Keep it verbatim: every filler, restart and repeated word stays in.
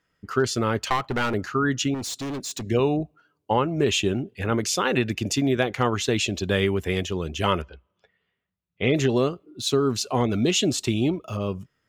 Chris and I talked about encouraging students to go on mission, and I'm excited to continue that conversation today with Angela and Jonathan. Angela serves on the missions team of